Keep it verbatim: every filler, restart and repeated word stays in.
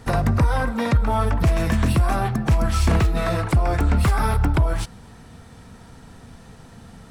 Я больше не твой, я больше